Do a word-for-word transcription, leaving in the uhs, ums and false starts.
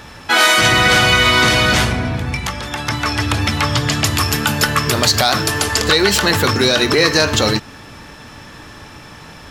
નમસ્કાર, ત્રેવીસમી ફેબ્રુઆરી બે હજાર ચોવીસ